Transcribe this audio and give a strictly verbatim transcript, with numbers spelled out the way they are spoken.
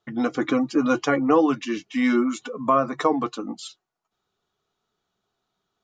significant in the technologies used by the combatants.